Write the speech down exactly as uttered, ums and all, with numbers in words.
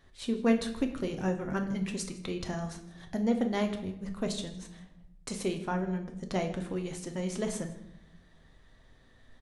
She went quickly over uninteresting details and never nagged me with questions to see if I remembered the day before yesterday's lesson.